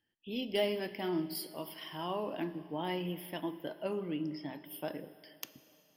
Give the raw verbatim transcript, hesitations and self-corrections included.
He gave accounts of how and why he felt the O-rings had failed.